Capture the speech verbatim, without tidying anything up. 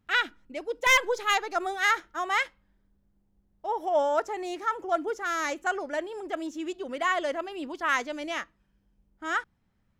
อ่ะเดี๋ยวกูแจ้งผู้ชายไปกับมึงอะเอาไหมโอ้โหชะนีข้ามครวญผู้ชายสรุปแล้วนี่มึงจะมีชีวิตอยู่ไม่ได้เลยถ้าไม่มีผู้ชายใช่ไหมเนี่ยฮะ